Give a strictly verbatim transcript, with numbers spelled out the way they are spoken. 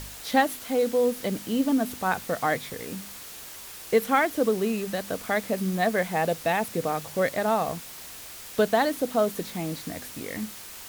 chess tables, and even a spot for archery. It's hard to believe that the park has never had a basketball court at all, but that is supposed to change next year.